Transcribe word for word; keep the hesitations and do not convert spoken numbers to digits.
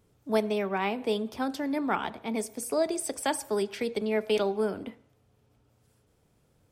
When they arrive, they encounter Nimrod, and his facilities successfully treat the near-fatal wound.